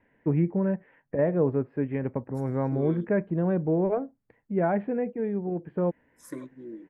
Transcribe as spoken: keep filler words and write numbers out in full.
O rico, né, pega, usa o seu dinheiro para promover uma Sim, música que não é boa e acha, né, que o pessoal sim.